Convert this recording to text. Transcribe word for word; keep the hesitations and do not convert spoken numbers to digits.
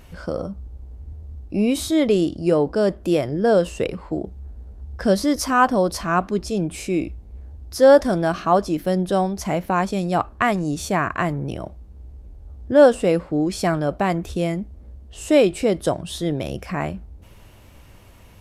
河，鱼市里有个点热水壶，可是插头插不进去，折腾了好几分钟才发现要按一下按钮。热水壶响了半天，水却总是没开。